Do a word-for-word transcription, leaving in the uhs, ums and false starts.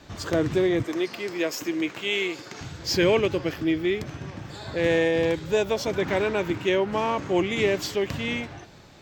Συγχαρητήρια για την νίκη, διαστημική σε όλο το παιχνίδι. Ε, δεν δώσατε κανένα δικαίωμα, πολύ εύστοχοι.